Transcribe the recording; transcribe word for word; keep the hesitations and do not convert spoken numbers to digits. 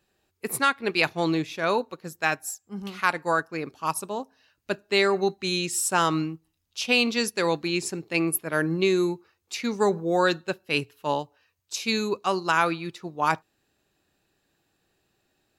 It's not going to be a whole new show because that's mm-hmm. categorically impossible. But there will be some changes. There will be some things that are new to reward the faithful, to allow you to watch